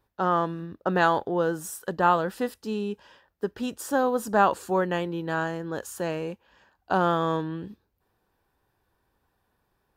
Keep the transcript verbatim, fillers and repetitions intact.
um, amount was a dollar fifty. The pizza was about four ninety-nine, let's say. Um,